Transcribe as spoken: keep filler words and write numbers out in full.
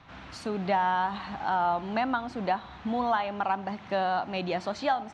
sudah uh, memang sudah mulai merambah ke media sosial.